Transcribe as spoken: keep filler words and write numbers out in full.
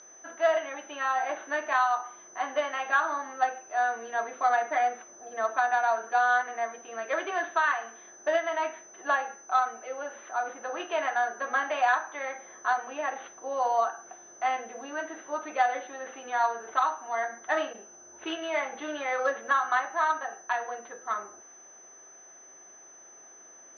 good and everything. I, I snuck out, and then I got home, like, um, you know, before my parents, you know, found out I was gone and everything. Like, everything was fine. But then the next, like, um, it was obviously the weekend, and uh, the Monday after, um, we had a school, and we went to school together. She was a senior, I was a sophomore. I mean, senior and junior. It was not my prom, but I went to prom.